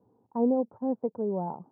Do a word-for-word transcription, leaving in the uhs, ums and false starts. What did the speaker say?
I know perfectly well